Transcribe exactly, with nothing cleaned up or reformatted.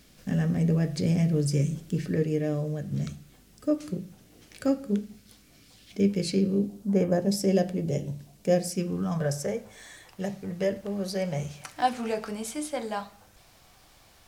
à la mai doigté un rosier qui fleurira au mois de mai. Coucou, coucou, dépêchez-vous, débarrassez la plus belle, car si vous l'embrassez, la plus belle pour vous aimer. Ah, vous la connaissez celle-là?